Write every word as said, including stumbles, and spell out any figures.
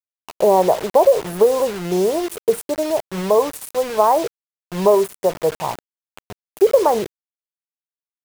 And what it really means is getting it mostly right most of the time. Keep in mind,